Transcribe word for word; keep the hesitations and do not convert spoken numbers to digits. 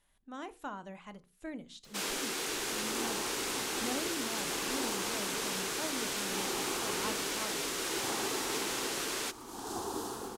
My father had it furnished in peace. No mud really rose on the only time I was